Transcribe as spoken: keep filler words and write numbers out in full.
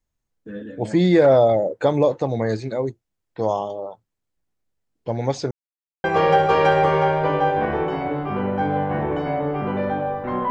وفي آه، كام لقطة مميزين قوي بتوع بتوع ممثل